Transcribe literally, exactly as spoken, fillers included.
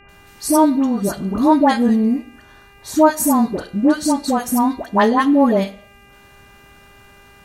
cent douze Grande Avenue, soixante deux cent soixante à Lamollet.